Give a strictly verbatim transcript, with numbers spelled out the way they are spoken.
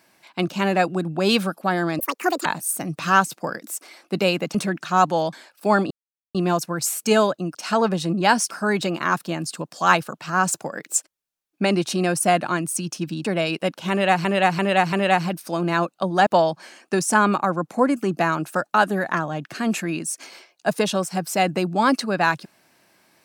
And Canada would waive requirements like COVID tests and passports. The day that entered Kabul, form emails were still in television, yes, encouraging Afghans to apply for passports. Mendicino said on C T V today that Canada, Canada, Canada, Canada had flown out Aleppo, though some are reportedly bound for other allied countries. Officials have said they want to evacuate